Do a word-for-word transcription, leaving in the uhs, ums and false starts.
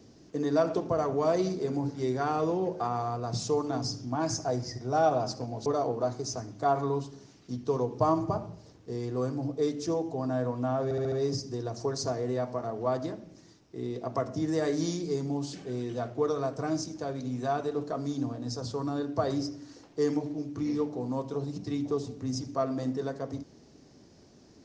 En el Alto Paraguay hemos llegado a las zonas más aisladas, como ahora Obraje San Carlos y Toropampa. Eh, lo hemos hecho con aeronaves de la Fuerza Aérea Paraguaya. Eh, a partir de ahí hemos, eh, de acuerdo a la transitabilidad de los caminos en esa zona del país, hemos cumplido con otros distritos y principalmente la capital.